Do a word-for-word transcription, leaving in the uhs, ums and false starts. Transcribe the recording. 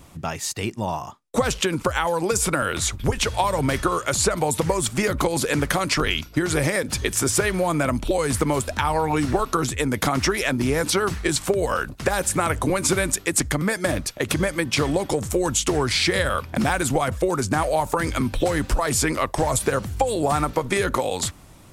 by state law. Question for our listeners. Which automaker assembles the most vehicles in the country? Here's a hint. It's the same one that employs the most hourly workers in the country, and the answer is Ford. That's not a coincidence. It's a commitment. A commitment your local Ford stores share. And that is why Ford is now offering employee pricing across their full lineup of vehicles.